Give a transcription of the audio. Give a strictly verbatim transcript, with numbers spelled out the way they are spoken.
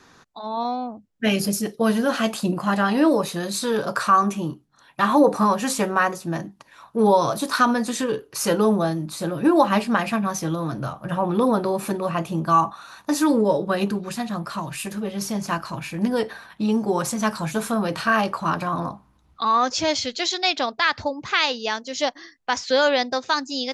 哦，对，其实我觉得还挺夸张，因为我学的是 accounting，然后我朋友是学 management，我就他们就是写论文，写论，因为我还是蛮擅长写论文的，然后我们论文都分都还挺高，但是我唯独不擅长考试，特别是线下考试，那个英国线下考试的氛围太夸张了。哦，确实就是那种大通派一样，就是把所有人都放进一个